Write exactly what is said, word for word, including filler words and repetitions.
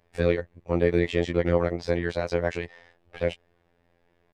Failure. One day the exchange should be like, no, we're not going to send you your sats. They're actually potential.